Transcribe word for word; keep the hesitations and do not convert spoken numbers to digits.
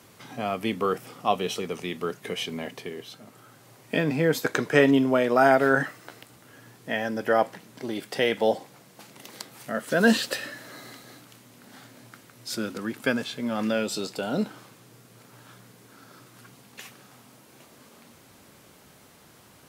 Uh, V-berth, obviously the V-berth cushion there too. So. And here's the companionway ladder and the drop leaf table are finished. So the refinishing on those is done.